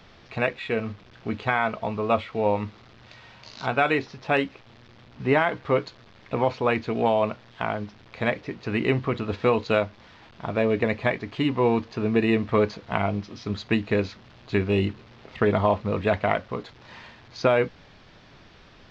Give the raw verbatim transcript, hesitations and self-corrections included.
connection we can on the Lush one, and that is to take the output of oscillator one and connect it to the input of the filter, and then we're going to connect a keyboard to the MIDI input and some speakers to the three and a half mil jack output. So